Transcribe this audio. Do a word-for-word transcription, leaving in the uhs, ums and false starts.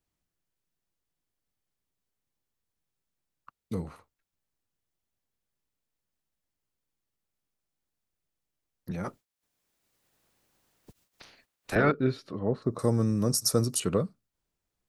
Oh, ja. Der ist rausgekommen neunzehnhundertzweiundsiebzig, oder?